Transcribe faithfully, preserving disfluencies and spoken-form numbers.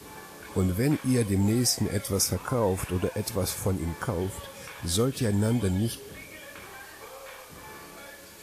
Und wenn ihr dem Nächsten etwas verkauft oder etwas von ihm kauft, sollt ihr einander nicht